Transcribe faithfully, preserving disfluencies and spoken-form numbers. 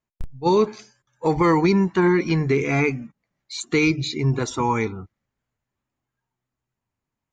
Both overwinter in the egg stage in the soil.